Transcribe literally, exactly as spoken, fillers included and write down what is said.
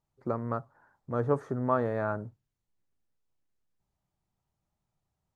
لما ما يشوفش المية يعني.